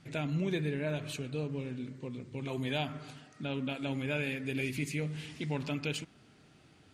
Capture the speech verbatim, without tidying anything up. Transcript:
Está muy deteriorada, sobre todo por, el, por, por la humedad, la, la, la humedad de, del edificio y por tanto es